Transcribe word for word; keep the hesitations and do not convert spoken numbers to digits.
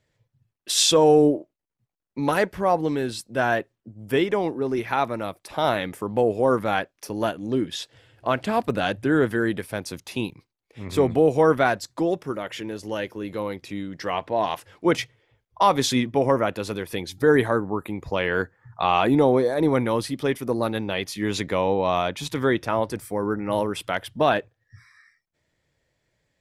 So my problem is that they don't really have enough time for Bo Horvat to let loose. On top of that, they're a very defensive team. Mm-hmm. So Bo Horvat's goal production is likely going to drop off, which obviously Bo Horvat does other things. Very hardworking player. Uh, you know, anyone knows he played for the London Knights years ago. Uh, just a very talented forward in all respects. But